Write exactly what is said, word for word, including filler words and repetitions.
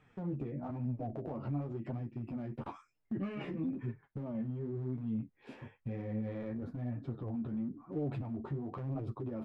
を見て、あのもうここは必ず行かないといけないとまあいうふうに、えー、ですね、ちょっと本当に大きな目標を必ずクリア